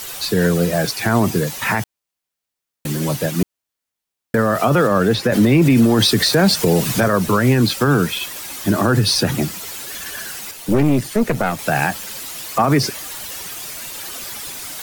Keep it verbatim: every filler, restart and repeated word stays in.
necessarily as talented at packaging and what that means. There are other artists that may be more successful that are brands first and artists second. When you think about that, obviously,